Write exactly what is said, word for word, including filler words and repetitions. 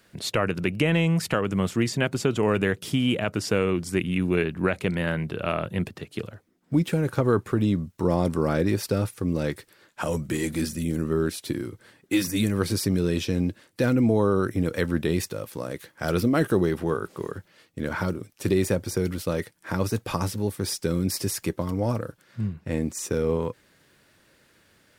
start at the beginning, start with the most recent episodes, or are there key episodes that you would recommend uh, in particular? We try to cover a pretty broad variety of stuff, from like how big is the universe to is the universe a simulation, down to more, you know, everyday stuff like how does a microwave work, or, you know, how do today's episode was like, how is it possible for stones to skip on water? Hmm. And so